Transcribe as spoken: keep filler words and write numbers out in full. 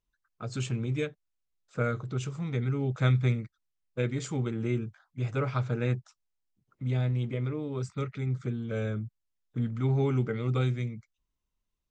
على السوشيال ميديا. فكنت بشوفهم بيعملوا كامبينج، آه، بيشوا بالليل، بيحضروا حفلات، يعني بيعملوا سنوركلينج في ال- في البلو هول، وبيعملوا دايفنج.